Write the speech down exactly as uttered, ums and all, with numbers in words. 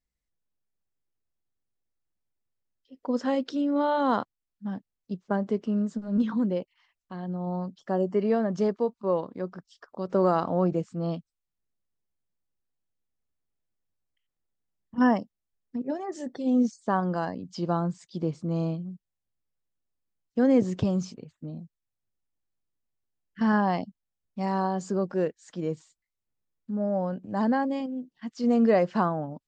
結構最近は、まあ、一般的にその日本で、あの、聞かれてるような J-ジェイポップ をよく聞くことが多いですね。はい。米津玄師さんが一番好きですね。米津玄師ですね。はい。いやー、すごく好きです。もうななねん、はちねんぐらいファンを